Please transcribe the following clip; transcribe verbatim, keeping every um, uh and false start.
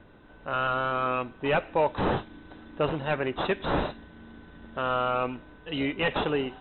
Um, the app box doesn't have any chips. Um, you actually